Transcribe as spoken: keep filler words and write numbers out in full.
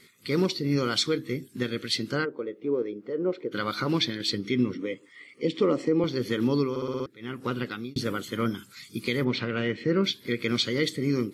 que hemos tenido la suerte de representar al colectivo de internos que trabajamos en el Sentir-nos bé. Esto lo hacemos desde el módulo penal Cuatro Camins de Barcelona y queremos agradeceros el que nos hayáis tenido en